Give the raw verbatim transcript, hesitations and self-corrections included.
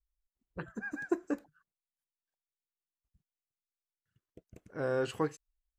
Euh, je crois que